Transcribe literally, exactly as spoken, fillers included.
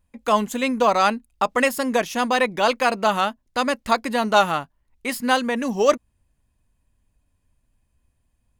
Counselling ਦੌਰਾਨ ਆਪਣੇ ਸੰਘਰਸ਼ਾਂ ਬਾਰੇ ਗੱਲ ਕਰਦਾ ਹਾਂ ਤਾਂ ਮੈਂ ਥੱਕ ਜਾਂਦਾ ਹਾਂ। ਇਸ ਨਾਲ ਮੈਨੂੰ ਹੋਰ